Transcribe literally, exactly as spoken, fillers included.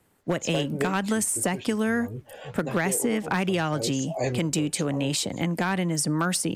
what a godless, secular, progressive ideology can do to a nation. And God in his mercy